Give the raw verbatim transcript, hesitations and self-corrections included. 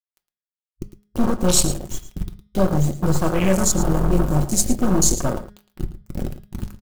Tuvo tres hijos, todos desarrollados en el ambiente artístico y musical.